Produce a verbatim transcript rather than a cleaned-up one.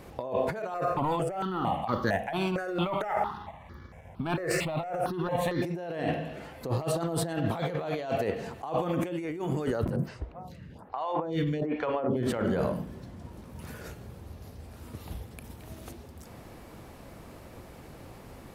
और फिर आप रोजाना आते हैं, मेरे शरारती बच्चे किधर हैं, तो हसन हुसैन भागे भागे आते, आप उनके लिए यूं हो जाते, आओ भाई मेरी कमर पे चढ़ जाओ।